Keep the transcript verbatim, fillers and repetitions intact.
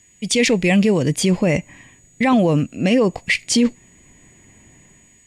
接受别人给我的机会，让我没有机会。